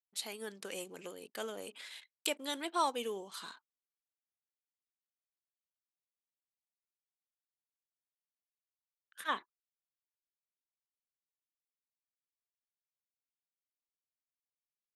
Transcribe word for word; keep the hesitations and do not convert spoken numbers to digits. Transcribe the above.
ใช้เงินตัวเองหมดเลย ก็เลยเก็บเงินไม่พอไปดูค่ะ ค่ะ